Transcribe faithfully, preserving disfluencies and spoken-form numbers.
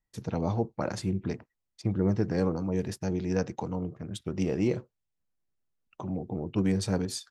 ese trabajo para simple, simplemente tener una mayor estabilidad económica en nuestro día a día. Como, como tú bien sabes,